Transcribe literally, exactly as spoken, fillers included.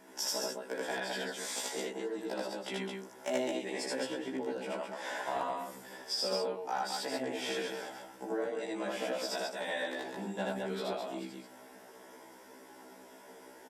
It's like the pasture. It really doesn't do anything, especially people that jump. Um, so I stand shit right in my chest and nothing goes off.